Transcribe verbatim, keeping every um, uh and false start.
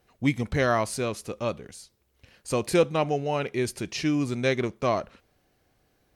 we compare ourselves to others. So tip number one is to choose a negative thought.